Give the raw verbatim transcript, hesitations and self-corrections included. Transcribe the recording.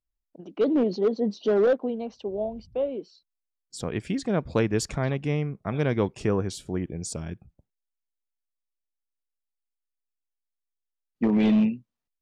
And the good news is it's directly next to Wong's base. So if he's going to play this kind of game, I'm going to go kill his fleet inside. You mean